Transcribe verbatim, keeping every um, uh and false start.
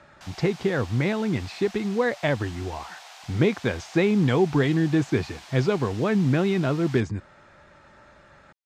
and take care of mailing and shipping wherever you are. Make the same no-brainer decision as over one million other businesses.